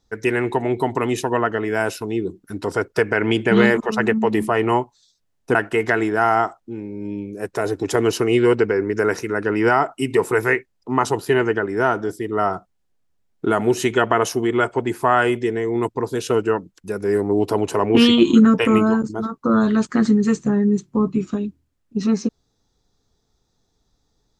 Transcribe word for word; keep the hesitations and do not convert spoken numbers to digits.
tienen como un compromiso con la calidad de sonido. Entonces te permite ver mm. cosas que Spotify no, a qué calidad mmm, estás escuchando el sonido, te permite elegir la calidad y te ofrece más opciones de calidad. Es decir, la, la música para subirla a Spotify tiene unos procesos, yo ya te digo, me gusta mucho la música. Sí, y no todas, no todas las canciones están en Spotify. Eso sí.